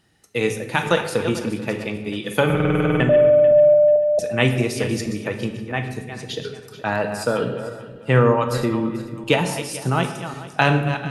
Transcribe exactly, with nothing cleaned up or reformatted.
is a Catholic, so he's going to be taking the affirmative. An atheist, so he's going to be taking the negative position. Uh, so here are our two guests tonight. Um,